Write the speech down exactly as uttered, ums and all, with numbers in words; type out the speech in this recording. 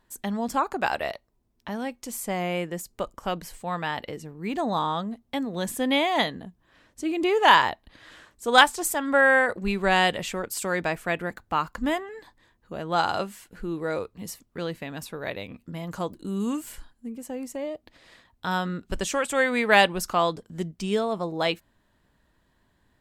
and we'll talk about it. I like to say this book club's format is read along and listen in. So you can do that. So last December, we read a short story by Fredrik Backman, who I love, who wrote, he's really famous for writing A Man Called Ove, I think is how you say it. Um, but the short story we read was called The Deal of a Life.